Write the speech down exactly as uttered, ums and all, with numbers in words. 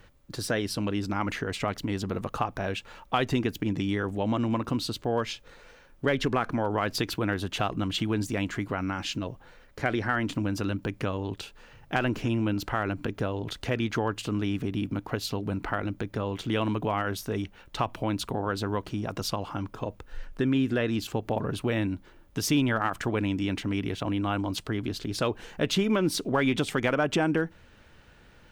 To say somebody's an amateur strikes me as a bit of a cop-out. I think it's been the year of woman when it comes to sport. Rachel Blackmore rides six winners at Cheltenham. She wins the Aintree Grand National. Kelly Harrington wins Olympic gold. Ellen Keane wins Paralympic gold. Katie George-Dunleavy and Eve McChrystal win Paralympic gold. Leona Maguire is the top point scorer as a rookie at the Solheim Cup. The Meath ladies footballers win the senior after winning the intermediate only nine months previously. So achievements where you just forget about gender.